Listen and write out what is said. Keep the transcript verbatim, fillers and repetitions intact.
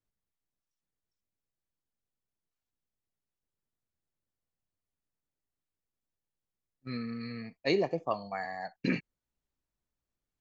Ừm, ý là cái phần mà